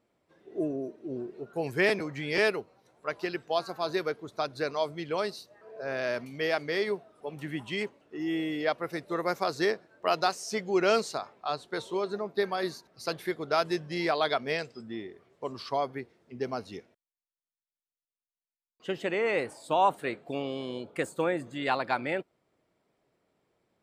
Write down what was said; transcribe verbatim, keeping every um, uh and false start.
o, o, o convênio, o dinheiro, para que ele possa fazer. Vai custar dezenove milhões, é, meio a meio, vamos dividir, e a prefeitura vai fazer para dar segurança às pessoas e não ter mais essa dificuldade de alagamento, de quando chove em demasia. Xanxerê sofre com questões de alagamento